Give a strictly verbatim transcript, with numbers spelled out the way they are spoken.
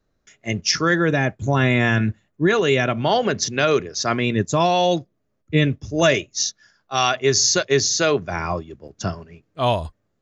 and trigger that plan really at a moment's notice. I mean, it's all in place, uh, is, so, is so valuable, Tony. Oh,